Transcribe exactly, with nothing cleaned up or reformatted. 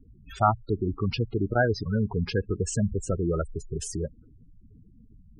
il fatto che il concetto di privacy non è un concetto che è sempre stato violato espressivo.